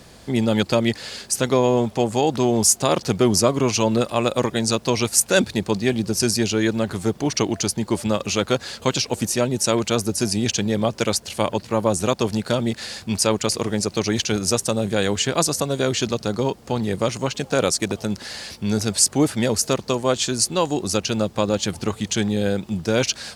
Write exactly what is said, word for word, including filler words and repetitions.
namiotami. Z tego powodu start był zagrożony, ale organizatorzy wstępnie podjęli decyzję, że jednak wypuszczą uczestników na rzekę, chociaż oficjalnie cały czas decyzji jeszcze nie ma. Teraz trwa odprawa z ratownikami. Cały czas organizatorzy jeszcze zastanawiają się, a zastanawiają się dlatego, ponieważ właśnie teraz, kiedy ten spływ miał startować, znowu zaczyna padać w Drohiczynie deszcz.